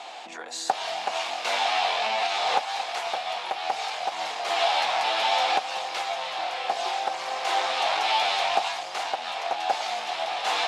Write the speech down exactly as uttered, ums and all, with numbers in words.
dangerous.